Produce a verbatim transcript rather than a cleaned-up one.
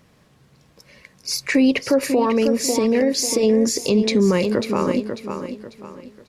Street performing singer sings into microphone.